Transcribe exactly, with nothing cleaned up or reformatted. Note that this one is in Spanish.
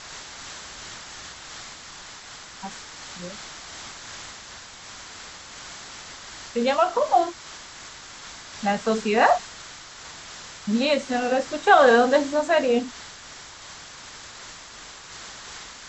Así es. ¿Se llama cómo? ¿La Sociedad? Y ese no lo he escuchado. ¿De dónde es esa serie?